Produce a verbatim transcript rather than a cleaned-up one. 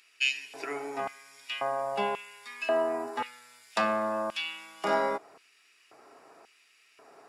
through.